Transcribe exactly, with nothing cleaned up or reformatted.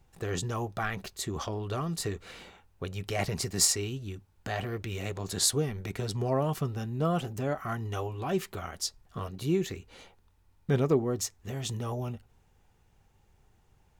There's no bank to hold on to. When you get into the sea, you better be able to swim, because more often than not, there are no lifeguards on duty. In other words, there's no one